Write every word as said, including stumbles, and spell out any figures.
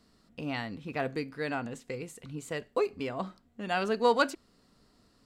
And he got a big grin on his face, and he said, oatmeal. And I was like, well, what's